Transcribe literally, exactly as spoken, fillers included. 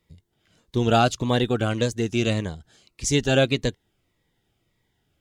तुम राजकुमारी को ढांढस देती रहना, किसी तरह की तक